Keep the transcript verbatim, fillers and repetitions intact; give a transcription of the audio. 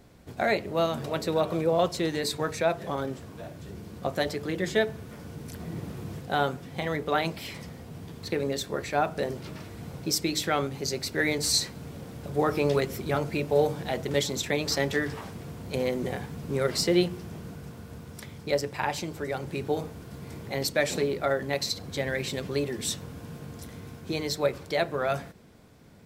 All right, well, I want to welcome you all to this workshop on authentic leadership. Um, Henry Blank is giving this workshop, and he speaks from his experience of working with young people at the Missions Training Center in uh, New York City. He has a passion for young people, and especially our next generation of leaders. He and his wife, Deborah,